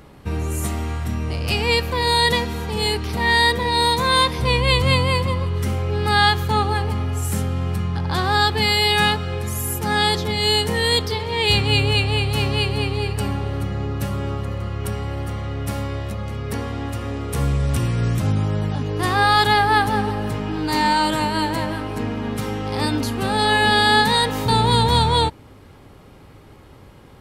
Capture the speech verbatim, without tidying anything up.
Even if you cannot hear my voice, I'll be right beside you, dear. Louder, louder, and we're